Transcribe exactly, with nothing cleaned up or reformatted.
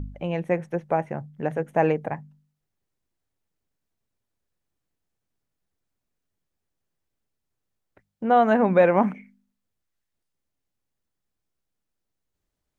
en el sexto espacio, la sexta letra. No, no es un verbo.